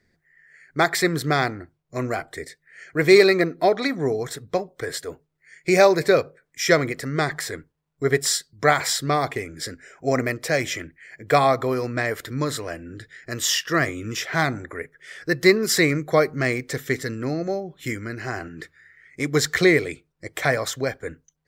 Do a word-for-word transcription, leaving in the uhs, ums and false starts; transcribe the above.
Maxim's man unwrapped it, revealing an oddly wrought bolt pistol. He held it up, showing it to Maxim, with its brass markings and ornamentation, gargoyle-mouthed muzzle end, and strange hand grip that didn't seem quite made to fit a normal human hand. It was clearly a chaos weapon.